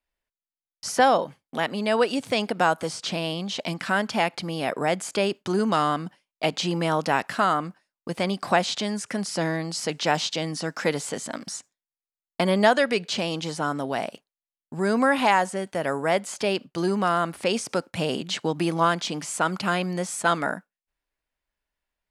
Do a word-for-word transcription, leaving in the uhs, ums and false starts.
So let me know what you think about this change and contact me at red state blue mom at gmail dot com with any questions, concerns, suggestions, or criticisms. And another big change is on the way. Rumor has it that a Red State Blue Mom Facebook page will be launching sometime this summer.